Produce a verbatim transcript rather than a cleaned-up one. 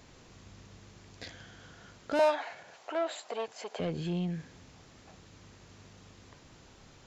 ка плюс тридцать один